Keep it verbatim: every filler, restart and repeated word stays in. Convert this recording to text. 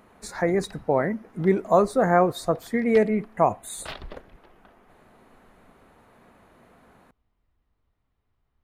This highest point will also have subsidiary tops.